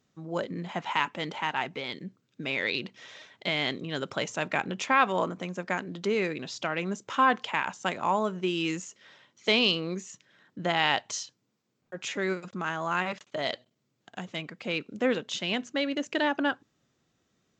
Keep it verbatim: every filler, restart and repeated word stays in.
wouldn't have happened had I been married. And, you know, the place I've gotten to travel and the things I've gotten to do, you know, starting this podcast, like all of these things that are true of my life that I think, okay, there's a chance maybe this could happen.